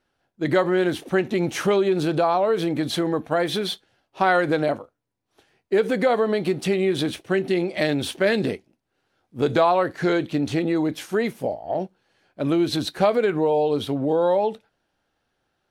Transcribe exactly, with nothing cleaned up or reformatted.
The government is printing trillions of dollars and consumer prices higher than ever. If the government continues its printing and spending, the dollar could continue its free fall and lose its coveted role as the world